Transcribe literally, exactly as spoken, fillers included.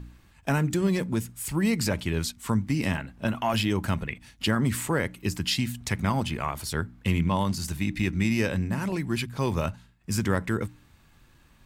And I'm doing it with three executives from B N, an Agio company. Jeremy Frick is the Chief Technology Officer, Amy Mullins is the V P of Media, and Natalie Rizhikova is the Director of